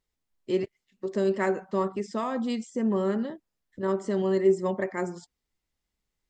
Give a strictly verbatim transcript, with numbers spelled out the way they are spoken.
Eles, tipo, estão em casa, estão aqui só dia de semana. Final de semana eles vão pra casa dos